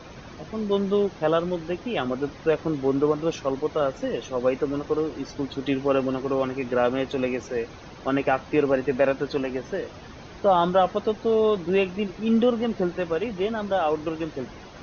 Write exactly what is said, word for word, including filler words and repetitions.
এখন বন্ধু খেলার মধ্যে কি আমাদের তো এখন বন্ধু বান্ধবের স্বল্পতা আছে, সবাই তো মনে করো স্কুল ছুটির পরে মনে করো অনেকে গ্রামে চলে গেছে, অনেকে আত্মীয়র বাড়িতে বেড়াতে চলে গেছে। তো আমরা আপাতত দু একদিন ইনডোর গেম খেলতে পারি, দেন আমরা আউটডোর গেম খেলতে